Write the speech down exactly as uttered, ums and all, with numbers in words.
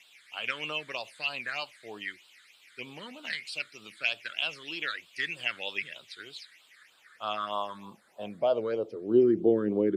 I don't know, but I'll find out for you. The moment I accepted the fact that as a leader, I didn't have all the answers. Um, and by the way, that's a really boring way to